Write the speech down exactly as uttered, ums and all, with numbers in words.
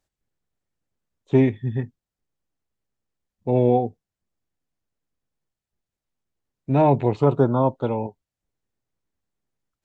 Sí, o no, por suerte no, pero